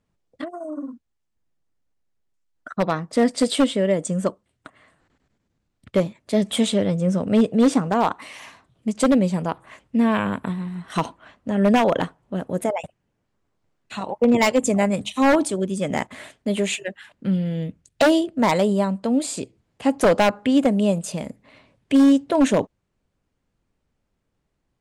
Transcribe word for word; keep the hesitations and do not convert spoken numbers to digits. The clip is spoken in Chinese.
好吧，这这确实有点惊悚。对，这确实有点惊悚，没没想到啊，没真的没想到。那啊、呃好，那轮到我了，我我再来。好，我给你来个简单点，超级无敌简单，那就是嗯，A 买了一样东西，他走到 B 的面前，B 动手